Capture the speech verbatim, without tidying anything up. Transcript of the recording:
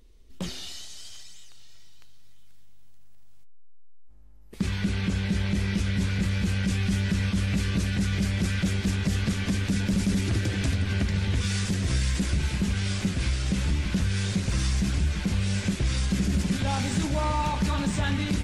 Love is a walk on a sandy